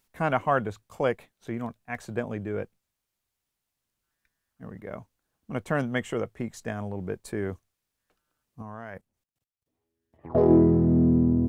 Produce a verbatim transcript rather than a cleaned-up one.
kind of hard to click so you don't accidentally do it. There we go. I'm going to turn, make sure the peak's down a little bit too. All right.